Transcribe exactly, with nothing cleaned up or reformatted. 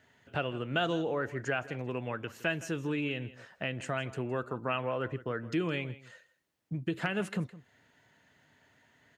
pedal to the metal, or if you're drafting a little more defensively and and trying to work around what other people are doing, be kind of comp-